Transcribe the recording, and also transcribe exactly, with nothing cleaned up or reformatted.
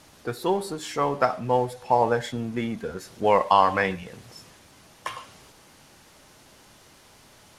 The sources show that most Paulician leaders were Armenians.